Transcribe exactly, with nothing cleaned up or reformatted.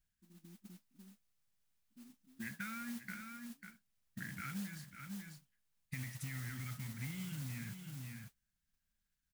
Verdade, verdade, cara. Verdade mesmo, verdade mesmo. Aquele que tinha o jogo da cobrinha.